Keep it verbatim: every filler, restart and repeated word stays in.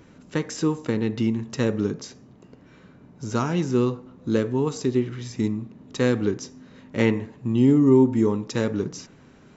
Fexofenadine Tablets Xyzal Levocetirizine Tablets and Neurobion Tablets